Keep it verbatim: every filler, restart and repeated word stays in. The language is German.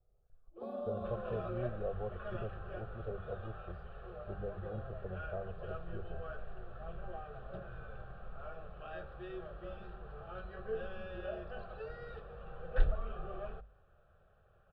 Seine Tochter Emilia wurde später die Großmutter des Augustus, wegen der Sohn-Testamentarius arrestierte.